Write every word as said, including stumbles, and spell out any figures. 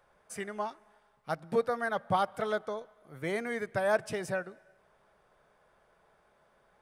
Cinema అద్భుతమైన పాత్రలతో వేణు ఇది తయారు చేశాడు.